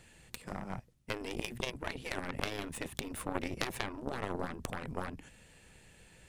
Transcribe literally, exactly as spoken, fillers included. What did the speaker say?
uh, in the evening right here on A M fifteen forty, F M one oh one point one.